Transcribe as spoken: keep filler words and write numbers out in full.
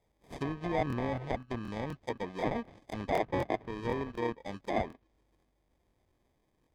Previa may have been known for the loss and battle of a railroad on Gull.